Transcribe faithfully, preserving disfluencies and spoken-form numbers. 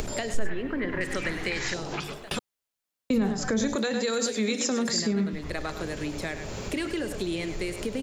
Calza bien con el resto del techo. Скажи, куда делась певица Максим. Creo que los clientes que